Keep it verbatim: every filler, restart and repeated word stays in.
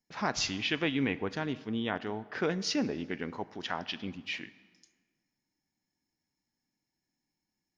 帕奇是位于美国加利福尼亚州克恩县的一个人口普查指定地区。